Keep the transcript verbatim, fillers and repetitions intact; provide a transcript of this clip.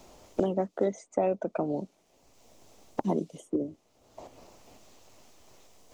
長くしちゃうとかもありですね。